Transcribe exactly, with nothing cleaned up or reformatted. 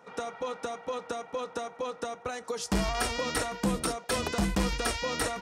Bota, bota, bota, bota, bota pra encostar. Bota, bota, bota, bota, bota.